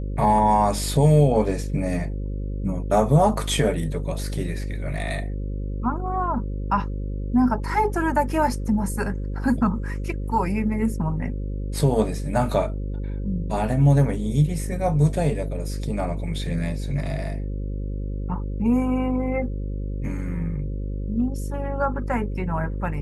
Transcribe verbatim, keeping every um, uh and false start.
ああ、そうですね。のラブアクチュアリーとか好きですけどね。ああ、あ、なんかタイトルだけは知ってます。あの、結構有名ですもんね。そうですね。なんか、うん、あれもでもイギリスが舞台だから好きなのかもしれないですね。あ、へえ、うん。ニースが舞台っていうのはやっぱり